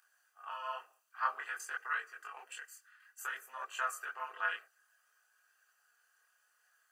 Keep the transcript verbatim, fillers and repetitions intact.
um, how we have separated the objects. So it's not just about like